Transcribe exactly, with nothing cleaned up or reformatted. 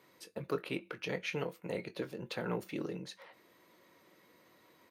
To implicate projection of negative internal feelings